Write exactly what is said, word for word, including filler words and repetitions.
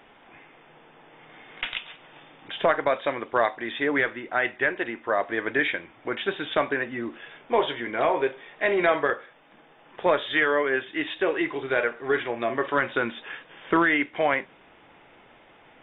Let's talk about some of the properties here. We have the identity property of addition, which this is something that you, most of you know, that any number plus zero is, is still equal to that original number. For instance, three point